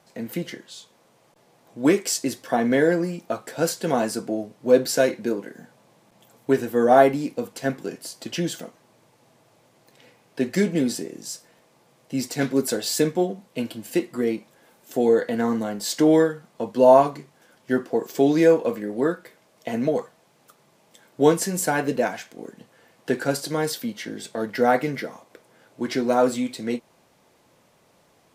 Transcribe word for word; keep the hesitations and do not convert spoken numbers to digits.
and features. Wix is primarily a customizable website builder with a variety of templates to choose from. The good news is these templates are simple and can fit great for an online store, a blog, your portfolio of your work, and more. Once inside the dashboard, the customized features are drag and drop, which allows you to make